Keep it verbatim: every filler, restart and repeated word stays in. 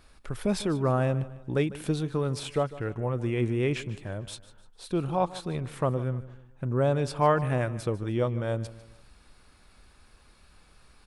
Professor Ryan, late physical instructor at one of the aviation camps, stood Hawksley in front of him and ran his hard hands over the young man's